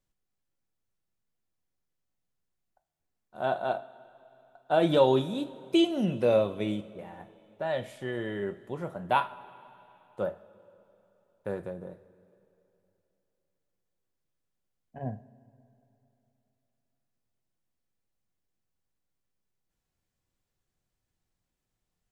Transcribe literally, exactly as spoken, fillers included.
呃呃呃，有一定的危险，但是不是很大。对对对对。嗯，